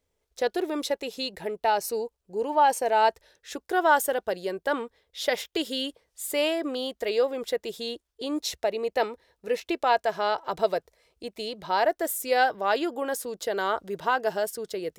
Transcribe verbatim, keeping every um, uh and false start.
चतुर्विंशतिः घण्टासु गुरुवासरात् शुक्रवासरपर्यन्तं षष्टिः से.मी. त्रयोविंशतिः इञ्च् परिमितं वृष्टिपातः अभवत् इति भारतस्य वायुगुणसूचना विभागः सूचयति।